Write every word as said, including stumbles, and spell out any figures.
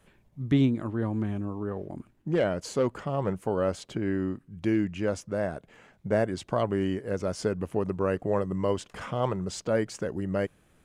being a real man or a real woman. Yeah, it's so common for us to do just that. That is probably, as I said before the break, one of the most common mistakes that we make.